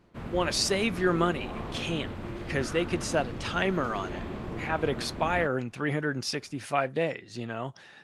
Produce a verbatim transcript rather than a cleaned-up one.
Want to save your money? You can't, because they could set a timer on it, have it expire in three hundred sixty-five days, you know?